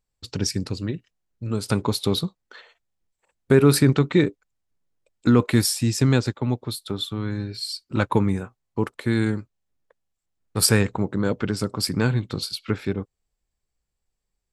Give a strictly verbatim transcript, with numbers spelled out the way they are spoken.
trescientos mil, no es tan costoso, pero siento que lo que sí se me hace como costoso es la comida, porque, no sé, como que me da pereza cocinar, entonces prefiero.